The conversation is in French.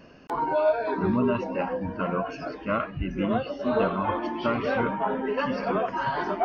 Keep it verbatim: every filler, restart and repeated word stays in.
Le monastère compte alors jusqu'à et bénéficie d'un montage ficelé.